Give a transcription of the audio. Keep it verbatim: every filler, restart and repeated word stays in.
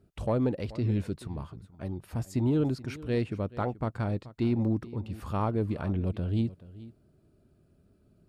Träumen echte Hilfe zu machen. Ein faszinierendes Gespräch über Dankbarkeit, Demut und die Frage, wie eine Lotterie